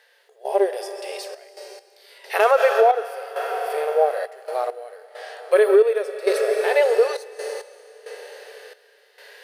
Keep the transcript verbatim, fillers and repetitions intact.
water doesn't taste right. And I'm a big water fan. I'm a fan of water. I drink a lot of water. But it really doesn't taste right. I didn't lose